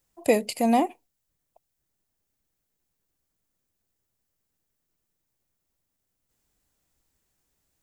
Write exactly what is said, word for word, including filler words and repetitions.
terapêutica, né?